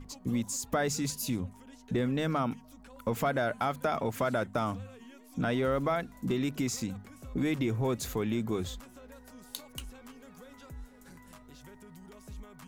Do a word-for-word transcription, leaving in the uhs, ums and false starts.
with spicy stew. Dem name am Ofada after Ofada town. Na Yoruba delicacy wey dey hot for Lagos.